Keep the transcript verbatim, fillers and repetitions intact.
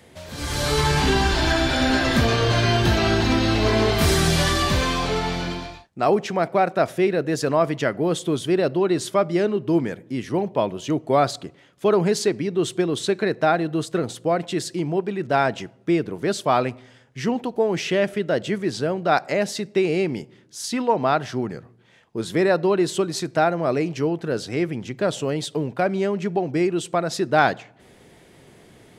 Na última quarta-feira, dezenove de agosto, os vereadores Fabiano Dumer e João Paulo Ziolkowski foram recebidos pelo secretário dos Transportes e Mobilidade, Pedro Westphalen, junto com o chefe da divisão da S T M, Silomar Júnior. Os vereadores solicitaram, além de outras reivindicações, um caminhão de bombeiros para a cidade.